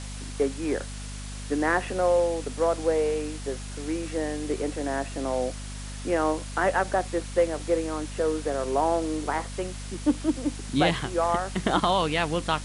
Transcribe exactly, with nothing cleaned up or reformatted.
a year. The national, the Broadway, the Parisian, the international. You know, I, I've got this thing of getting on shows that are long-lasting, like yeah. P R. Oh, yeah, we'll talk